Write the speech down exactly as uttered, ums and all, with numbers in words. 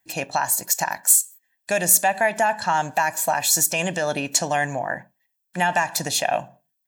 K plastics tax. Go to specart.com backslash sustainability to learn more. Now back to the show.